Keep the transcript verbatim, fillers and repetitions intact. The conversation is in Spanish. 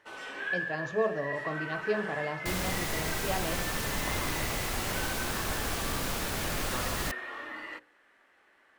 El transbordo o combinación para las líneas diferenciales